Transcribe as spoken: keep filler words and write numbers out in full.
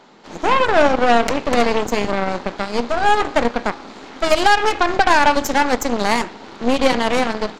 ஏதோ ஒரு வீட்டு வேலைகள் செய்கிறவங்க இருக்கட்டும், ஏதோ ஒருத்தர் இருக்கட்டும். இப்போ எல்லாருமே பண்பட ஆரம்பிச்சுடான்னு வச்சுங்களேன், மீடியா நிறைய வந்துடுச்சு.